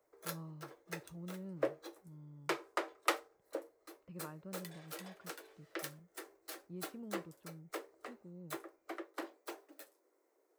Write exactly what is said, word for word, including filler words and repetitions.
아, 저는 음, 되게 말도 안 된다고 생각할 수도 있고 예지몽도 좀 크고